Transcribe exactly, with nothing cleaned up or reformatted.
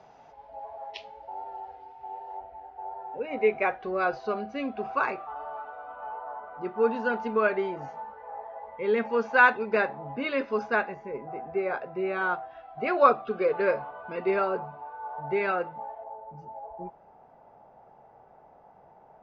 Oui, they got to have something to fight. They produce antibodies. And lymphocyte, we got B lymphocyte. They, they are, they are, they work together, but they are, they are.